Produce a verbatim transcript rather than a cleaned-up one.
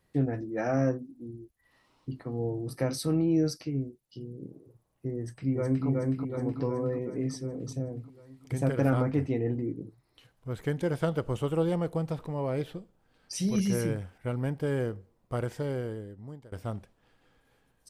funcionalidad y, y como buscar sonidos que, que, que describan como, como todo e- eso, esa, Qué esa trama que interesante. tiene el libro. Pues qué interesante. Pues otro día me cuentas cómo va eso, Sí, sí, sí. porque realmente parece muy interesante.